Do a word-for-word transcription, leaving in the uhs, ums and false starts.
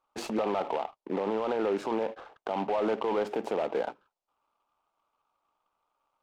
zidandakoa, Donibane Lohizune kanpoaldeko beste etxe batean.